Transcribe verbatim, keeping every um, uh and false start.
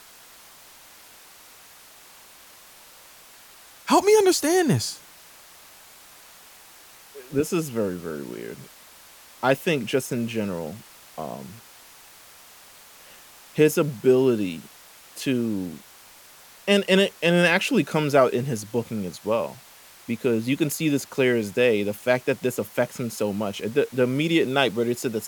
Help me understand this. This is very, very weird. I think just in general, um, his ability to, and and it and it actually comes out in his booking as well, because you can see this clear as day. The fact that this affects him so much, the, the immediate night, whether it's at the